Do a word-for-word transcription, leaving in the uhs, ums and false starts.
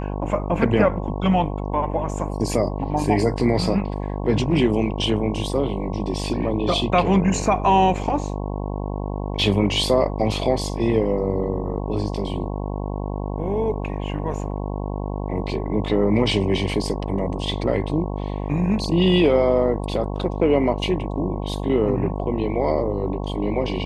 Enfin, en fait, Très il y a bien. beaucoup de demandes par rapport à ça, C'est ça. C'est normalement. exactement ça. Mhm. Ouais, du coup, j'ai vendu, j'ai vendu ça. J'ai vendu des cils T'as, t'as magnétiques. vendu euh, ça en France? j'ai vendu ça en France et euh, aux États-Unis. Ok, je vois ça. Ok. Donc, euh, moi, j'ai j'ai fait cette première boutique-là et tout, Mhm. qui, euh, qui a très, très bien marché, du coup, parce que euh, le Mhm. premier mois, euh, le premier mois, j'ai